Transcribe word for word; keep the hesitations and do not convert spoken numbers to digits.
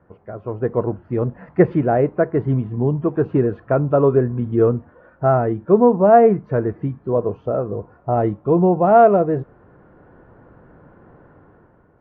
Los casos de corrupción, que si la ETA, que si Mismundo, que si el escándalo del millón. ¡Ay, cómo va el chalecito adosado! ¡Ay, cómo va la des...